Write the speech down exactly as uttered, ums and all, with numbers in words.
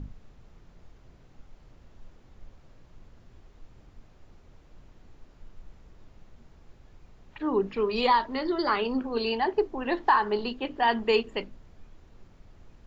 true true, ये आपने जो लाइन बोली ना कि पूरे फैमिली के साथ देख सकते